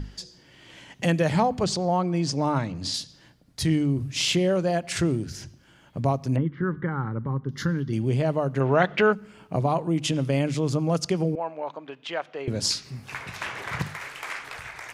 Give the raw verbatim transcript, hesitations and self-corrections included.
And to help us along these lines to share that truth about the nature of God, about the Trinity, we have our Director of Outreach and Evangelism. Let's give a warm welcome to Jeff Davis.